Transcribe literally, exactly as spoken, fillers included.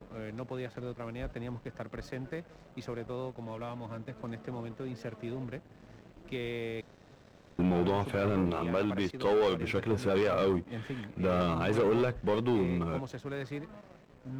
eh, no podía ser de otra manera, teníamos que estar presentes y sobre todo, como hablábamos antes, con este momento de incertidumbre que الموضوع فعلا عمال بيتطور بشكل سريع قوي. ده عايز اقول لك برضو